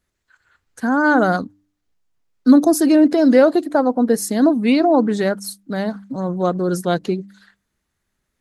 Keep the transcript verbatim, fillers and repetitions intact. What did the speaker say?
Cara, não conseguiram entender o que estava acontecendo, viram objetos, né, voadores lá que